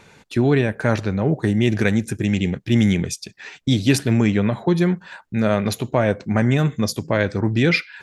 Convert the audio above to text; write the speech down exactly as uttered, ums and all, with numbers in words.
Теория, каждая наука имеет границы применимости. И если мы ее находим, наступает момент, наступает рубеж,